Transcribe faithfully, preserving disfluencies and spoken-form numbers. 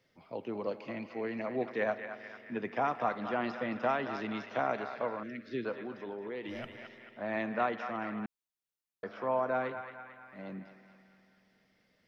I'll do what I can for you. Now, I walked out into the car park and James Fantasia's in his car just hovering around because he was at Woodville already. Yep. And they train Friday and